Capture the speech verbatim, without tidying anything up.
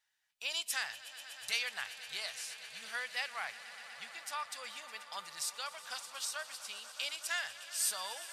Anytime, day or night. Yes, you heard that right. You can talk to a human on the Discover customer service team anytime. So